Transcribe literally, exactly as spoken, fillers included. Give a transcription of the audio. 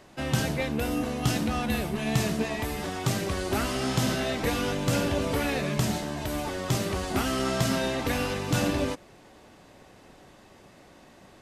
I can know I got everything. I got no friends. I got no